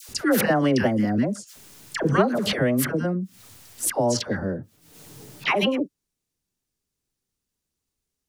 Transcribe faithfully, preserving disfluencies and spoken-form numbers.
Her family dynamics, the brunt of caring for them, falls to her. I think